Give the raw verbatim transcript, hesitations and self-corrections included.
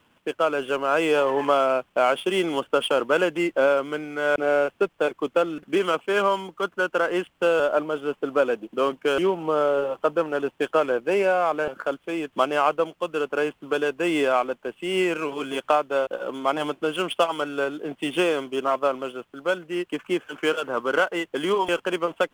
الاستقالة الجماعية هما عشرين مستشار بلدي من ستة كتل بما فيهم كتلة رئيس المجلس البلدي. دونك اليوم قدمنا الاستقالة ذي على خلفية معناها عدم قدرة رئيس البلدية على التسيير، واللي قاعدة معناها ما تنجمش تعمل الانسجام بين أعضاء المجلس البلدي كيف كيف انفرادها بالرأي. اليوم تقريبا